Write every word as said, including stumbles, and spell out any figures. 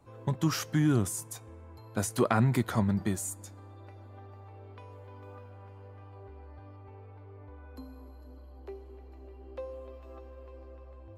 und du spürst, dass du angekommen bist.